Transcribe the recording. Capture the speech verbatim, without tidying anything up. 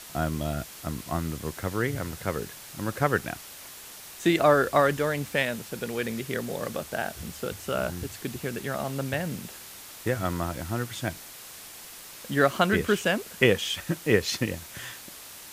I'm uh, I'm on the recovery. I'm recovered. I'm recovered now. See, our, our adoring fans have been waiting to hear more about that, and so it's uh, mm. it's good to hear that you're on the mend. Yeah, I'm uh, one hundred percent. You're one hundred percent? Ish. Ish, yeah.